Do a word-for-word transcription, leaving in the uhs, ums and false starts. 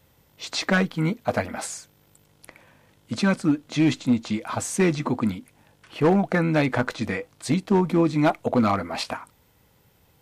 七回忌にあたります。いちがつじゅうしちにち発生時刻に兵庫県内各地で追悼行事が行われました。